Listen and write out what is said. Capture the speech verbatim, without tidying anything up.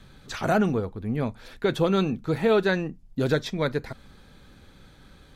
잘하는 거였거든요. 그러니까 저는 그 헤어진 여자친구한테 다